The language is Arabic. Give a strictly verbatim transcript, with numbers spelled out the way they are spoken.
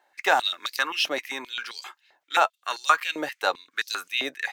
الكهنة ما كانوش ميتين من الجوع، لا، الله كان مهتم بتسديد